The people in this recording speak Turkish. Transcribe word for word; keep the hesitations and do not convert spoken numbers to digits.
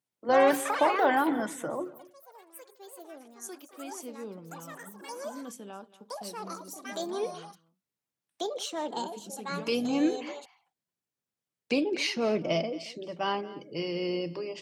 Lara spor aran nasıl? Havuza gitmeyi seviyorum ya. Havuza gitmeyi seviyorum ya. Sizin mesela çok sevdiğiniz bir spor Benim var mı? benim şöyle şimdi ben Benim e, benim şöyle şimdi ben e, bu yaş